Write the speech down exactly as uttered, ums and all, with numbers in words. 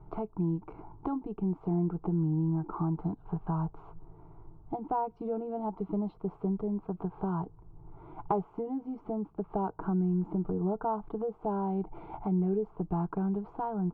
Technique. Don't be concerned with the meaning or content of the thoughts. In fact, you don't even have to finish the sentence of the thought. As soon as you sense the thought coming, simply look off to the side and notice the background of silence